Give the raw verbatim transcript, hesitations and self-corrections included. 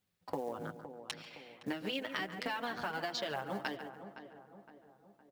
קורונה. נבין עד כמה החרדה שלנו על